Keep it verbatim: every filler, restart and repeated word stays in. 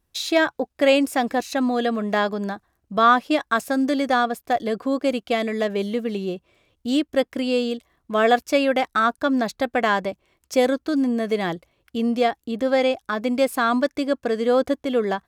Russia Ukraine സംഘർഷം മൂലമുണ്ടാകുന്ന ബാഹ്യ അസന്തുലിതാവസ്ഥ ലഘൂകരിക്കാനുള്ള വെല്ലുവിളിയെ, ഈ പ്രക്രിയയിൽ വളർച്ചയുടെ ആക്കം നഷ്ടപ്പെടാതെ ചെറുത്തുനിന്നതിനാൽ ഇന്ത്യ ഇതുവരെ അതിന്റെ സാമ്പത്തിക പ്രതിരോധത്തിലുള്ള